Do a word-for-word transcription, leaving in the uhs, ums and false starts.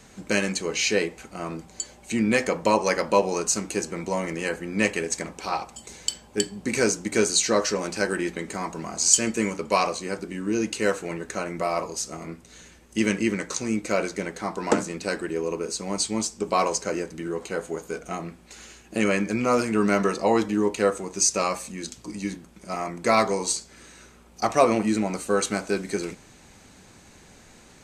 bent into a shape. Um, if you nick a bubble, like a bubble that some kid's been blowing in the air, if you nick it, it's going to pop. It, because, because the structural integrity has been compromised. The same thing with the bottle, so you have to be really careful when you're cutting bottles. Um, even even a clean cut is going to compromise the integrity a little bit. So once once the bottle's cut, you have to be real careful with it. Um, anyway, and another thing to remember is always be real careful with this stuff. Use use um, goggles. I probably won't use them on the first method because they're